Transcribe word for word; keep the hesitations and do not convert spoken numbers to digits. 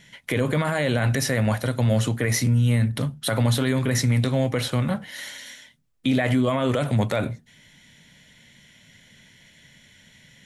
Creo que más adelante se demuestra como su crecimiento, o sea, como eso le dio un crecimiento como persona y la ayudó a madurar como tal.